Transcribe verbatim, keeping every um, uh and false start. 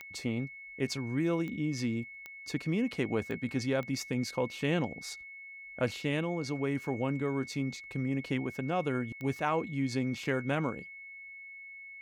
routine, it's really easy to communicate with it because you have these things called channels. A channel is a way for one Go routine to communicate with another without using shared memory.